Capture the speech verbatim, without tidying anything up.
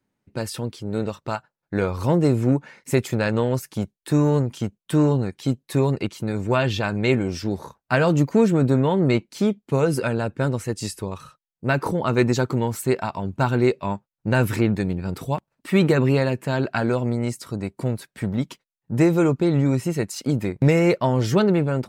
patients qui n'honorent pas leur rendez-vous, c'est une annonce qui tourne, qui tourne, qui tourne et qui ne voit jamais le jour. Alors du coup, je me demande, mais qui pose un lapin dans cette histoire? Macron avait déjà commencé à en parler en avril deux mille vingt-trois, puis Gabriel Attal, alors ministre des Comptes publics, développait lui aussi cette idée. Mais en juin deux mille vingt-trois,